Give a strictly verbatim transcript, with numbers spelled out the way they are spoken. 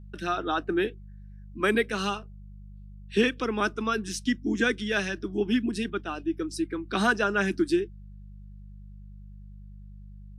था रात में, मैंने कहा हे परमात्मा, जिसकी पूजा किया है तो वो भी मुझे बता दे, कम से कम कहाँ जाना है तुझे।